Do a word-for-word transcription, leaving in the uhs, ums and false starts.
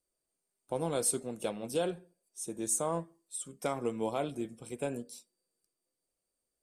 Pendant la Seconde Guerre mondiale, ses dessins soutinrent le moral des Britanniques.